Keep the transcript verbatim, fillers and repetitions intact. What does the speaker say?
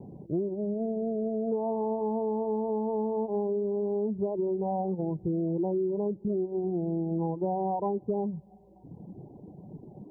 إنا أنزلناه في ليلة مباركة